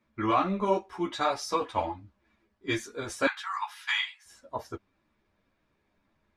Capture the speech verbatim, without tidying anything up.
Luangwa Puta Selatan is a center of faith of the